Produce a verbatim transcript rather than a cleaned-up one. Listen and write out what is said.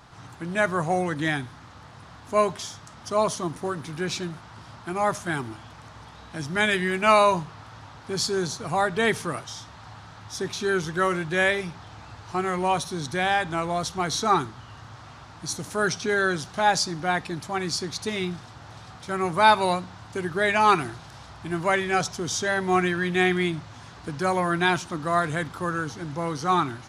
but never whole again. Folks, it's also an important tradition in our family. As many of you know, this is a hard day for us. Six years ago today, Hunter lost his dad and I lost my son. It's the first year of his passing back in twenty sixteen. General Vavala did a great honor in inviting us to a ceremony renaming the Delaware National Guard headquarters in Bow's honors.